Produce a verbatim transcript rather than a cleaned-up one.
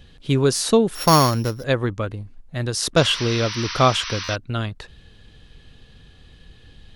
He was so fond of everybody, and especially of Lukashka that night.